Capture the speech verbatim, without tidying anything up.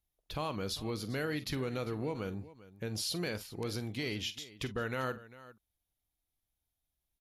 Thomas was married to another woman, and Smith was engaged to Bernard.